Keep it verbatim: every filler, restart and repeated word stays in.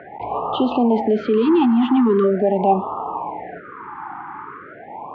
Численность населения Нижнего Новгорода.